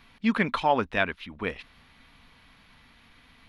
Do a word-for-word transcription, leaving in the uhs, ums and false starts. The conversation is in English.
You can call it that if you wish.